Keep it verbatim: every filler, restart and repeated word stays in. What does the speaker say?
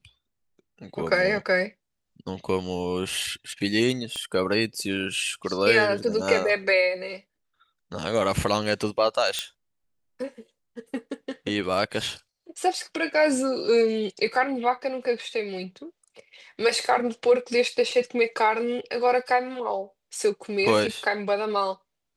Não Ok, como, ok. não como os, os filhinhos, os cabritos e os Yeah, cordeiros, nem tudo que é nada. bebé, né? Não, agora a franga é tudo para a taxa. E vacas. Sabes que por acaso hum, eu carne de vaca nunca gostei muito, mas carne de porco, desde que deixei de comer carne, agora cai-me mal. Se eu comer, tipo, Pois, cai-me bué da mal.